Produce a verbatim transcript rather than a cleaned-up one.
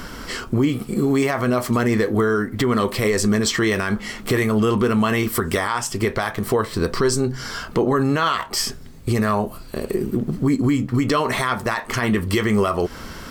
We we have enough money that we're doing okay as a ministry, and I'm getting a little bit of money for gas to get back and forth to the prison, but we're not, you know, we we, we don't have that kind of giving level.